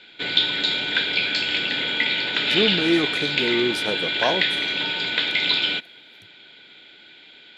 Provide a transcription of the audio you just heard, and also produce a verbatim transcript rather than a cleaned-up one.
Do male kangaroos have a pouch?